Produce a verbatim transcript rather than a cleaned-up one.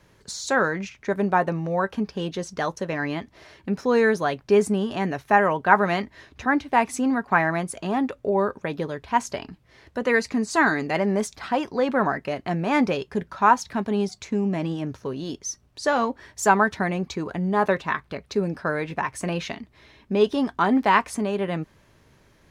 surge driven by the more contagious Delta variant, employers like Disney and the federal government turned to vaccine requirements and or regular testing. But there is concern that in this tight labor market, a mandate could cost companies too many employees. So some are turning to another tactic to encourage vaccination, making unvaccinated employees